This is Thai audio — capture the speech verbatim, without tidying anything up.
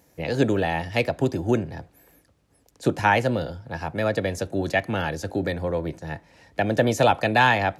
เนี่ยก็คือดูแลให้กับผู้ถือหุ้นนะครับสุดท้ายเสมอนะครับไม่ว่าจะเป็นสกูแจ็คหม่าหรือสกูเบนโฮโรวิชนะฮะแต่มันจะมีสลับกันได้ครับ